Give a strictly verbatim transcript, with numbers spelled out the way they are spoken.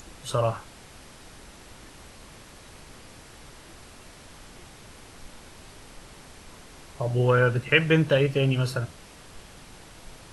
بصراحة. طب وبتحب انت ايه تاني مثلا؟